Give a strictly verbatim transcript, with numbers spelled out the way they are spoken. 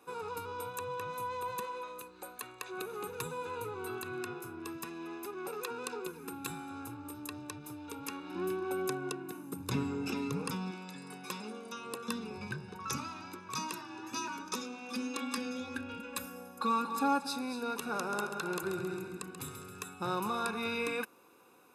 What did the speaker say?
কথা ছিল থাকবে আমারে